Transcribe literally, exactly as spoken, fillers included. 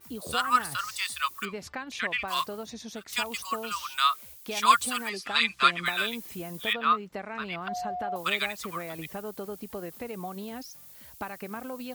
y Juanas y descanso para todos esos exhaustos que anoche en Alicante, en Valencia, en todo el Mediterráneo han saltado hogueras y realizado todo tipo de ceremonias para quemar lo viejo